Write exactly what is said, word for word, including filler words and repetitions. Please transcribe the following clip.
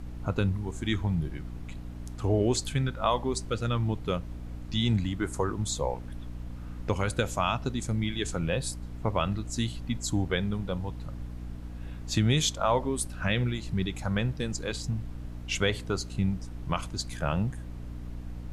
hat er nur für die Hunde übrig. Trost findet August bei seiner Mutter, die ihn liebevoll umsorgt. Doch als der Vater die Familie verlässt, verwandelt sich die Zuwendung der Mutter. Sie mischt August heimlich Medikamente ins Essen, schwächt das Kind, macht es krank